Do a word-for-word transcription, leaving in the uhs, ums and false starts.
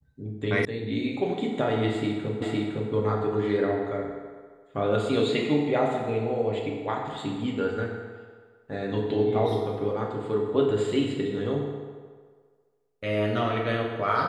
Entendi, Mas entendi. E como que tá aí esse, cam- esse campeonato no geral, cara? Fala assim, eu sei que o Piastri ganhou, acho que quatro seguidas, né? É, no total do isso. campeonato foram quantas? Seis que ele ganhou? É, não, ele ganhou quatro.